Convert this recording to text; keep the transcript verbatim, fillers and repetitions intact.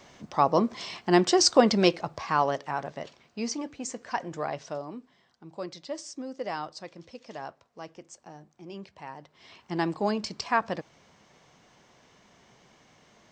problem, and I'm just going to make a palette out of it. Using a piece of cut and dry foam, I'm going to just smooth it out so I can pick it up like it's a, an ink pad, and I'm going to tap it